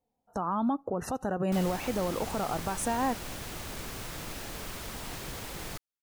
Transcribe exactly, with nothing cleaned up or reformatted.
طعامك، والفترة بين الواحدة والأخرى أربع ساعات.